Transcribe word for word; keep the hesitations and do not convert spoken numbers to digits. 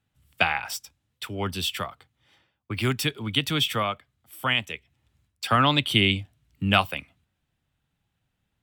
fast towards his truck. We go to we get to his truck, frantic, turn on the key, nothing.